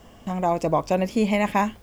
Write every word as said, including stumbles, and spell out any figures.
ทางเราจะบอกเจ้าหน้าที่ให้นะคะ